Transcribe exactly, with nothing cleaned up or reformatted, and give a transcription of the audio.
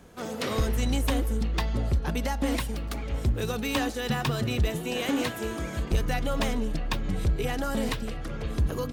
I be that person. We gon' be your shoulder, body, best in anything. Your type no many, they are not ready. I go